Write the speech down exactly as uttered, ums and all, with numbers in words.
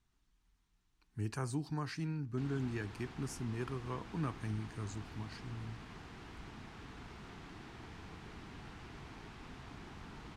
Metasuchmaschinen bündeln die Ergebnisse mehrerer unabhängiger Suchmaschinen.